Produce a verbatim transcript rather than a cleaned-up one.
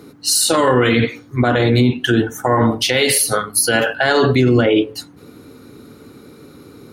Sorry, but I need to inform Jason that I'll be late.